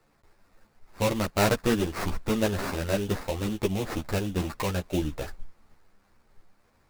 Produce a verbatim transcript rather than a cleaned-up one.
Forma parte del Sistema Nacional de Fomento Musical del Conaculta.